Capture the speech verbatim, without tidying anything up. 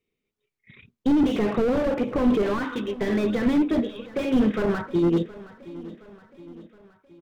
Indica coloro che compiono atti di danneggiamento di sistemi informativi.